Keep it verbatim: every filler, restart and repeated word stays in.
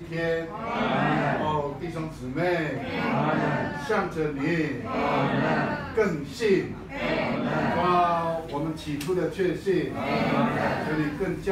今天哦，弟兄姊妹，向着你更信，哇，我们起初的确信，求你更加。